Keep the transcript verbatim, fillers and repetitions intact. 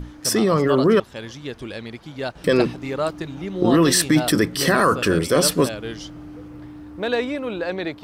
see on your reel can really speak to the characters. That's what